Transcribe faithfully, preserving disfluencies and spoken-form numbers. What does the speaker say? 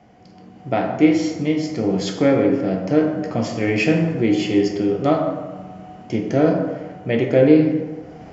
But this needs to square with a third consideration, which is to not deter medically